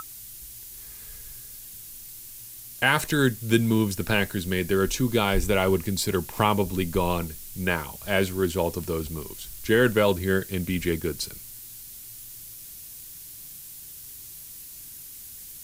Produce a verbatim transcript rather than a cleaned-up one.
After the moves the Packers made, there are two guys that I would consider probably gone now as a result of those moves. Jared Veldheer and B J Goodson.